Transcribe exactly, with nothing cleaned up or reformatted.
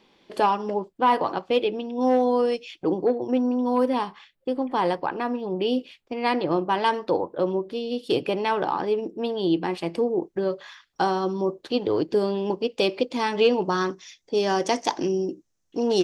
chọn một vài quán cà phê để mình ngồi đúng gu của mình mình ngồi thôi à, chứ không phải là quán nào mình cũng đi. Thế nên là nếu mà bạn làm tốt ở một cái khía cạnh nào đó thì mình nghĩ bạn sẽ thu hút được uh, một cái đối tượng, một cái tệp khách hàng riêng của bạn. Thì uh, chắc chắn mình nghĩ